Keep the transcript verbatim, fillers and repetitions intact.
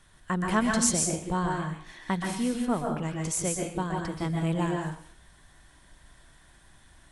I'm come to say goodbye, and few folk like to say goodbye to them they love.